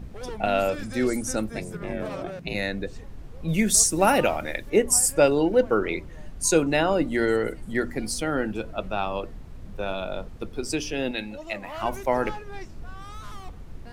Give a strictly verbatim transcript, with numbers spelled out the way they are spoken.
of doing something new, and you slide on it. It's slippery. So now you're you're concerned about the the position and and how far to